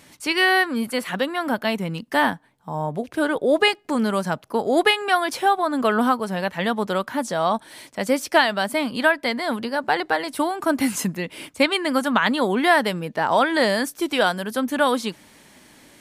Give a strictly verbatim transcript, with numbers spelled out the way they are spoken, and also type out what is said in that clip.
지금 이제 사백 명 가까이 되니까 어, 목표를 오백 분으로 잡고 오백 명을 채워보는 걸로 하고 저희가 달려보도록 하죠. 자, 제시카 알바생, 이럴 때는 우리가 빨리빨리 좋은 컨텐츠들, 재밌는 거 좀 많이 올려야 됩니다. 얼른 스튜디오 안으로 좀 들어오시고.